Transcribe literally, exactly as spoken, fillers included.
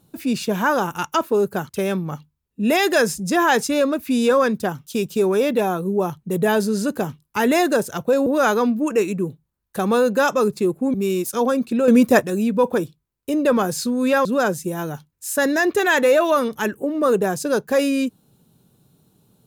mafi shahara a Afirka ta Yamma. Legas jiha ce mafi yawanta ke kewaye da ruwa da dazuzzuka. A Legas akwai wuraren buɗe ido kamar gaɓar teku mai tsawon kilomita ɗari bakwai inda masu yawa zuwa ziyara. Sannan tana da yawan al'ummar da suka kai